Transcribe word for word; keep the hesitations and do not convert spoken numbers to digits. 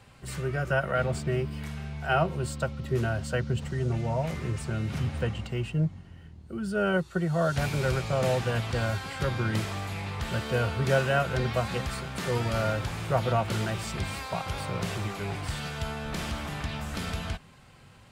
So we got that rattlesnake out. It was stuck between a cypress tree and the wall in some deep vegetation. It was uh, pretty hard having to rip out all that uh, shrubbery, but uh, we got it out in the bucket, so let's go uh, drop it off in a nice safe spot so it can be released.